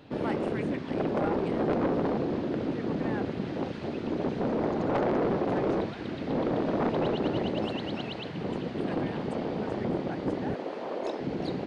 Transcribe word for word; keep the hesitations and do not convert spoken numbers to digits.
like frequently, but yeah, people are gonna have